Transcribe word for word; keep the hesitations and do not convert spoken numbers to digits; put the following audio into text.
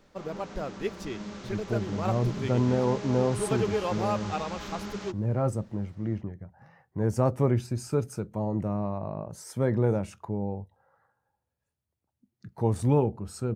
Da ne, ne osudiš, ne razapneš bližnjega, ne zatvoriš si srce pa onda sve gledaš ko, ko zlo oko sebe.